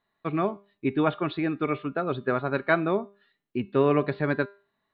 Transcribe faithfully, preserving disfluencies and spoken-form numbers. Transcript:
¿no? Y tú vas consiguiendo tus resultados y te vas acercando y todo lo que sea meter